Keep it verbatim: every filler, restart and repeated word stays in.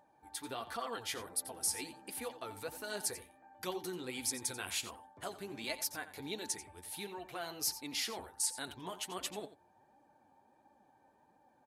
With our car insurance policy if you're over thirty. Golden Leaves International, helping the expat community with funeral plans, insurance, and much, much more.